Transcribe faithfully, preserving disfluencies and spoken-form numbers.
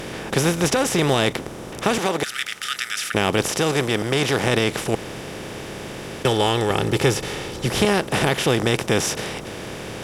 Because this, this does seem like House Republicans may be punting this for now, but it's still going to be a major headache for the long run, because you can't actually make this